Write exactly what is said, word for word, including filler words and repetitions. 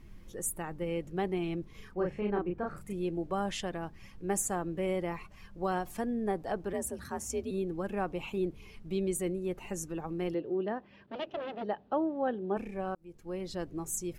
الاستعداد ما نام، وفينا بتغطية مباشرة مساء امبارح وفند أبرز الخاسرين والرابحين بميزانية حزب العمال الأولى، ولكن هذا لأول مرة بيتواجد نصيف